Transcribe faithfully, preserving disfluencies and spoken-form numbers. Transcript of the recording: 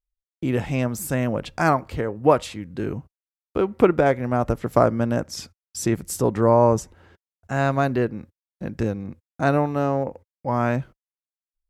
eat a ham sandwich. I don't care what you do. But put it back in your mouth after five minutes. See if it still draws. Uh, mine didn't. It didn't. I don't know why.